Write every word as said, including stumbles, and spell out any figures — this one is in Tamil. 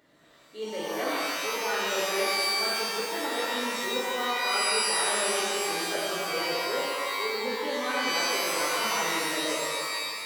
இந்த இடம் ஈரானியர்கள் மற்றும் புத்த மதத்தின் யூரோப்பா கார்பு பாரம்பரியத்தை பின்பற்றும் பிறருக்கு ஒரு முக்கியமான நாட்டுகளாக மாறியுள்ளது.